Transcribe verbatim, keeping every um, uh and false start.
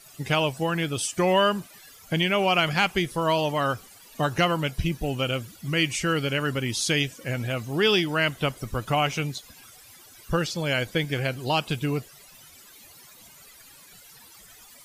in California, the storm. And you know what? I'm happy for all of our, our government people that have made sure that everybody's safe and have really ramped up the precautions. Personally, I think it had a lot to do with